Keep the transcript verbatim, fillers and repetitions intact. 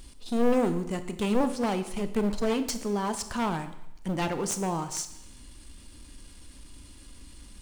He knew that the game of life had been played to the last card and that it was lost.